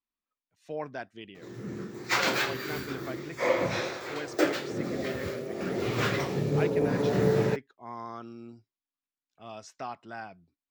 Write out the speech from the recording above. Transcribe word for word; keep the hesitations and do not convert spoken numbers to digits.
for that video. So for example, if I click on O S P Sticky Media Configuration, I can actually click on uh, Start Lab